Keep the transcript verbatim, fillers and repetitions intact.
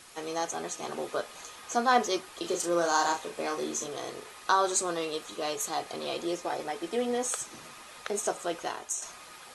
I mean, that's understandable, but sometimes it, it gets really loud after barely using it, and I was just wondering if you guys had any ideas why it might be doing this, and stuff like that.